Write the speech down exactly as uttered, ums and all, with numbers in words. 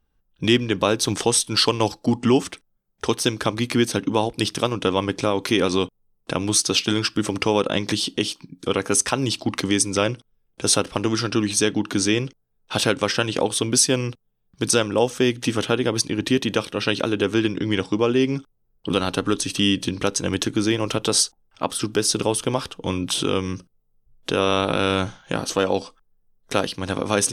neben dem Ball zum Pfosten schon noch gut Luft. Trotzdem kam Giekewitz halt überhaupt nicht dran und da war mir klar, okay, also da muss das Stellungsspiel vom Torwart eigentlich echt, oder das kann nicht gut gewesen sein. Das hat Pantovic natürlich sehr gut gesehen. Hat halt wahrscheinlich auch so ein bisschen mit seinem Laufweg die Verteidiger ein bisschen irritiert. Die dachten wahrscheinlich alle, der will den irgendwie noch rüberlegen. Und dann hat er plötzlich die, den Platz in der Mitte gesehen und hat das absolut Beste draus gemacht. Und ähm, da, äh, ja, es war ja auch, klar, ich meine, er weiß